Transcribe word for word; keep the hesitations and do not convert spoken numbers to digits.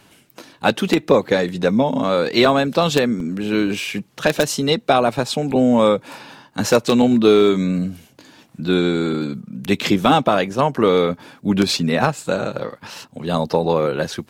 À toute époque, hein, évidemment. Euh, et en même temps, j'aime, je, je suis très fasciné par la façon dont euh, un certain nombre de, de d'écrivains, par exemple, euh, ou de cinéastes, hein, on vient d'entendre La soupe